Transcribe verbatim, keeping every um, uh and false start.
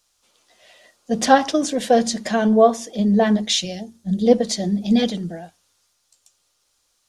The titles refer to Carnwath in Lanarkshire and Libberton in Edinburgh.